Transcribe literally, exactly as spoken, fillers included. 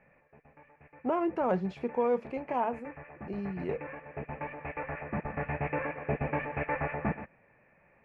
Não, então, a gente ficou, eu fiquei em casa e